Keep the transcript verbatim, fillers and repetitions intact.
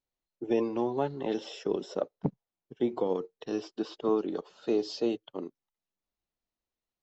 When no one else shows up, Rigord tells the story of Fae Seton.